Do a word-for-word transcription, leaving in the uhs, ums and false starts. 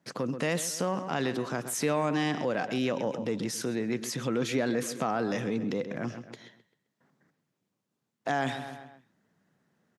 al contesto, all'educazione. Ora, io ho degli studi di psicologia alle spalle, quindi... Eh... eh